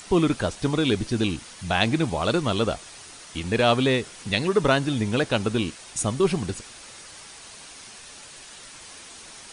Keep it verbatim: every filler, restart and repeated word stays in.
പോലൊരു കസ്റ്റമറെ ലഭിച്ചതിൽ ബാങ്കിന് വളരെ നല്ലതാ. ഇന്ന് രാവിലെ ഞങ്ങളുടെ ബ്രാഞ്ചിൽ നിങ്ങളെ കണ്ടതിൽ സന്തോഷമുണ്ട് സർ.